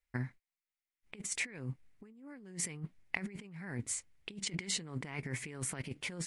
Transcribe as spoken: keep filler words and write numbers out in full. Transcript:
It's true, when you are losing, everything hurts. Each additional dagger feels like it kills